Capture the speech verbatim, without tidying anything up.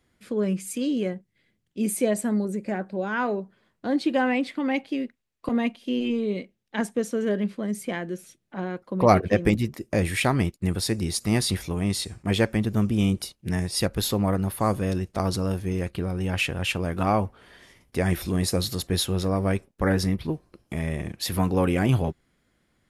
influencia e se essa música é atual, antigamente como é que como é que as pessoas eram influenciadas a cometer Claro, crime? depende, de- é justamente, nem você disse, tem essa influência, mas depende do ambiente, né? Se a pessoa mora na favela e tal, ela vê aquilo ali, acha, acha legal, tem a influência das outras pessoas, ela vai, por exemplo, é, se vangloriar em roubo.